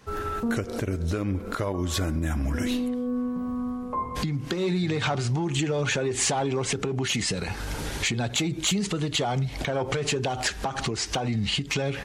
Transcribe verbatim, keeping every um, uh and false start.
că trădăm cauza neamului. Imperiile Habsburgilor și ale țarilor se prăbușiseră și în acei cincisprezece ani care au precedat pactul Stalin-Hitler